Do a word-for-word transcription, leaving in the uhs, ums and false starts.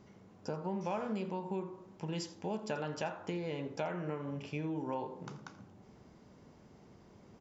Kabumbara Neighborhood Police Post, Jalan Jati and Gardner Hill Road